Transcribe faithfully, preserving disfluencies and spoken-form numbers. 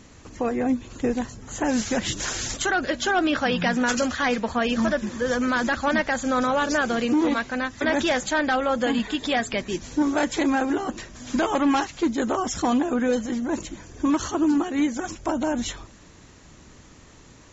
وای میتونه سر جاشت. چرا چرا میخوایی که از مردم خیر بخوایی؟ خودت در خانه کس نانآور ندارین کمک کنه؟ کی از چند اولاد داری؟ کی کی از کتید؟ بچه اولاد دار مرد که جدا از خانه و روزش بچه مخارم مریض است پدرشون.